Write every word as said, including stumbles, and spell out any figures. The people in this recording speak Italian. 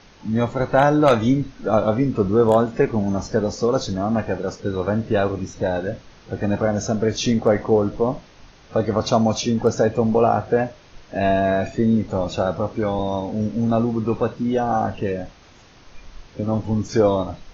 Mio fratello ha vinto, ha vinto due volte con una scheda sola, ce n'è una che avrà speso venti euro di schede, perché ne prende sempre cinque al colpo, perché facciamo cinque sei tombolate, è finito, cioè è proprio un, una ludopatia che, che non funziona.